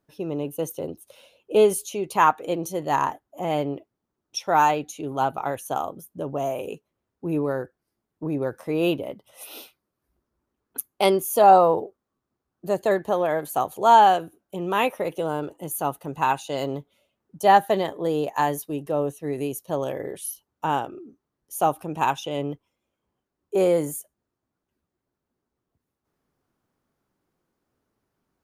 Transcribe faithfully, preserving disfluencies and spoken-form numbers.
human existence is to tap into that and try to love ourselves the way we were we were created. And so the third pillar of self-love in my curriculum is self-compassion. Definitely, as we go through these pillars, um, self-compassion is